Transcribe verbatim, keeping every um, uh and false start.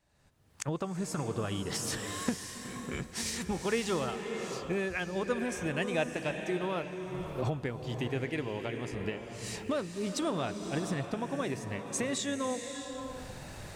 オータムフェスのことはいいですもうこれ以上は、えー、あのオータムフェスで何があったかっていうのは本編を聞いていただければ分かりますので、まあ、一番はあれですね、苫小牧ですね。先週の